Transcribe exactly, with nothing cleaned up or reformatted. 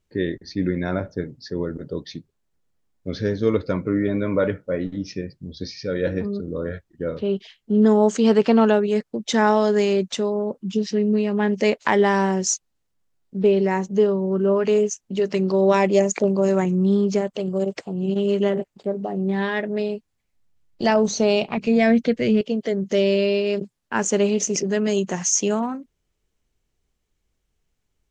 que si lo inhalas te- se vuelve tóxico. Entonces eso lo están prohibiendo en varios países. No sé si sabías esto, lo habías escuchado. Ok, no, fíjate que no lo había escuchado. De hecho, yo soy muy amante a las velas de olores. Yo tengo varias, tengo de vainilla, tengo de canela, la uso al bañarme. La usé aquella vez que te dije que intenté hacer ejercicios de meditación.